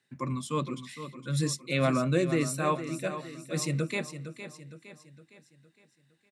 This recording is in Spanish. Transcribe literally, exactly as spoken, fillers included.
por nosotros. Entonces, evaluando desde esta óptica, pues siento que